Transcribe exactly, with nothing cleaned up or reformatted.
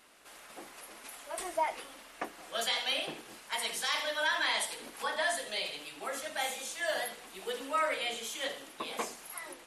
What does that mean? What does that mean? That's exactly what I'm asking. What does it mean? If you worship as you should, you wouldn't worry as you shouldn't. Yes?